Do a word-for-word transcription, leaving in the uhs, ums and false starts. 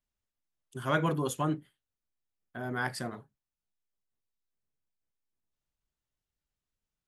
خلي بالك برضه اسوان. آه معاك سنه.